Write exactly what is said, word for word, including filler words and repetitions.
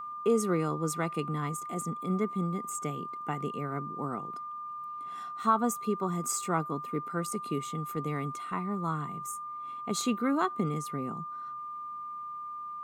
Israel was recognized as an independent state by the Arab world. Hava's people had struggled through persecution for their entire lives. As she grew up in Israel,